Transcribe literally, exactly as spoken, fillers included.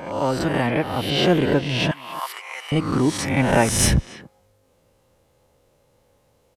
also granted official recognition of ethnic groups and rights.